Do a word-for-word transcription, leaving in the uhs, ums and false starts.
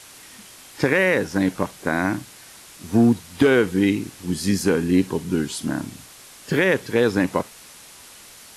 Très important, vous devez vous isoler pour deux semaines. Très, très important.